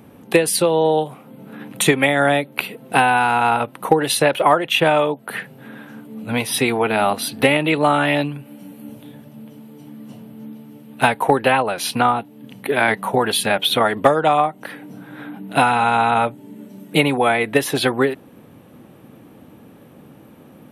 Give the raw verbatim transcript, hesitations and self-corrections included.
thistle, turmeric, uh, cordyceps, artichoke. Let me see what else. Dandelion, uh, cordalis, not uh, cordyceps. Sorry, burdock. Uh, anyway, this is a